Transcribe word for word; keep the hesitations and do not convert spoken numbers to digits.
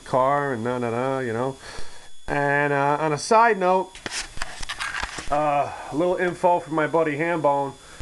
car and na na na, you know. And uh, on a side note, uh, a little info from my buddy Hambone.